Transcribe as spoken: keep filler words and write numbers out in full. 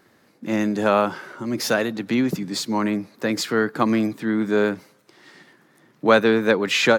And uh, I'm excited to be with you this morning. Thanks for coming through the weather that would shut